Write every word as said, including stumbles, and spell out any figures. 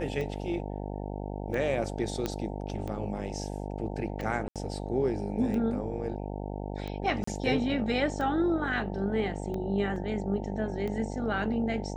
Tem gente que, né, as pessoas que, que vão mais futricar nessas coisas, né, uhum. então ele... É, porque a gente vê só um lado, né, assim, e às vezes, muitas das vezes, esse lado ainda é